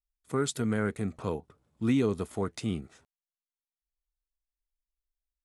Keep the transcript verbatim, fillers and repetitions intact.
First American Pope, Leo the fourteenth.